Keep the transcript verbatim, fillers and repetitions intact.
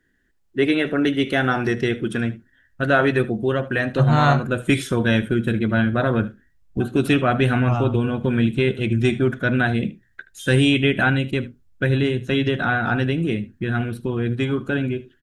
देखेंगे पंडित जी क्या नाम देते हैं, कुछ नहीं। मतलब अभी देखो पूरा प्लान तो हमारा हाँ मतलब फिक्स हो गया है फ्यूचर के बारे में, बराबर। उसको सिर्फ अभी हमको हाँ दोनों को मिलके एग्जीक्यूट करना है। सही डेट आने के पहले, सही डेट आ, आने देंगे, फिर हम उसको एग्जीक्यूट करेंगे।